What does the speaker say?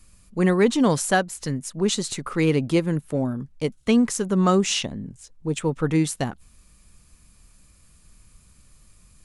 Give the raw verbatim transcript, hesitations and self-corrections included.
When original substance wishes to create a given form, it thinks of the motions which will produce that